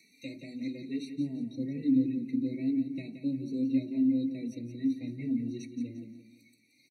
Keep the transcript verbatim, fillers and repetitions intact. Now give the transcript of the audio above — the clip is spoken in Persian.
در بنگلادش همکارانی داریم که دارن ده هزار جوان را در زمینه فنی آموزش می‌دهند.